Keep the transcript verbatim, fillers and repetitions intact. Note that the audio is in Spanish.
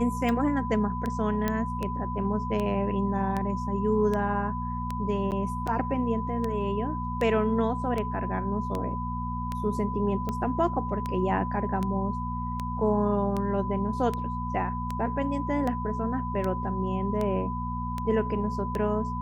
pensemos en las demás personas, que tratemos de brindar esa ayuda, de estar pendientes de ellos, pero no sobrecargarnos sobre sus sentimientos tampoco, porque ya cargamos con los de nosotros. O sea, estar pendientes de las personas, pero también de, de lo que nosotros